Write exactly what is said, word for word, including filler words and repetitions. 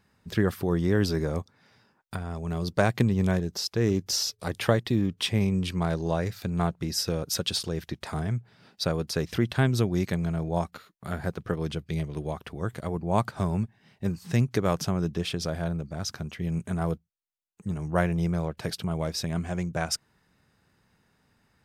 three or four years ago. Uh, when I was back in the United States, I tried to change my life and not be so, such a slave to time. So I would say three times a week I'm going to walk. I had the privilege of being able to walk to work. I would walk home and think about some of the dishes I had in the Basque Country, and, and I would, you know, write an email or text to my wife saying, I'm having Basque.